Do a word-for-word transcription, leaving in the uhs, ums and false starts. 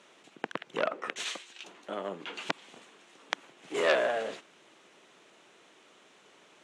Yuck. Um, yeah.